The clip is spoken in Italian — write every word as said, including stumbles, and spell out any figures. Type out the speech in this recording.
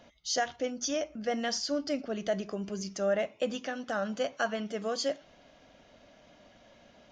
Charpentier venne assunto in qualità di compositore e di cantante avente voce